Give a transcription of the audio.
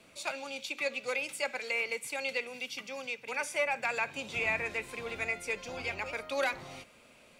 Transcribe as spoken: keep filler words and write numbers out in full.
Al municipio di Gorizia per le elezioni dell'undici giugno. Buonasera dalla T G R del Friuli Venezia Giulia. In apertura